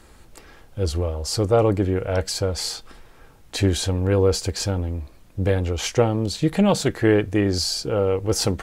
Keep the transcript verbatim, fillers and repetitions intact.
as well. So that'll give you access to some realistic sounding banjo strums. You can also create these uh, with some